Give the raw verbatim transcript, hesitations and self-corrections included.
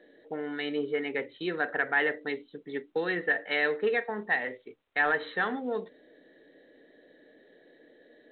com uma energia negativa, trabalha com esse tipo de coisa, é, o que que acontece? Ela chama o